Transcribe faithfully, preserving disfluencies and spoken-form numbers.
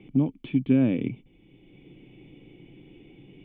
Not today.